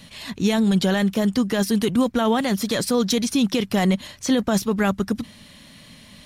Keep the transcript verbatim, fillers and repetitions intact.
yang menjalankan tugas untuk dua perlawanan sejak Sol jadi disingkirkan selepas beberapa keputusan